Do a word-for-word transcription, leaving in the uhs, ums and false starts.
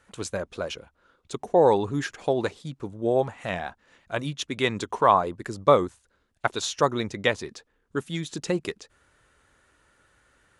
It was their pleasure to quarrel who should hold a heap of warm hair, and each begin to cry because both, after struggling to get it, refused to take it.